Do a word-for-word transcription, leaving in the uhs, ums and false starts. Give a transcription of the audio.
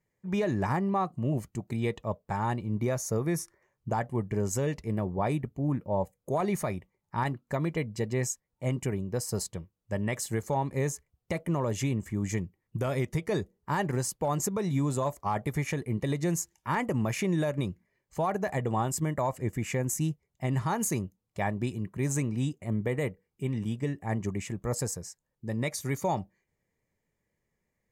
It would be a landmark move to create a pan-India service that would result in a wide pool of qualified and committed judges entering the system. The next reform is technology infusion. The ethical and responsible use of artificial intelligence and machine learning for the advancement of efficiency enhancing can be increasingly embedded in legal and judicial processes. The next reform